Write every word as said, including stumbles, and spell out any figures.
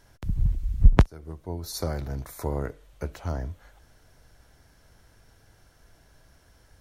They were both silent for a time.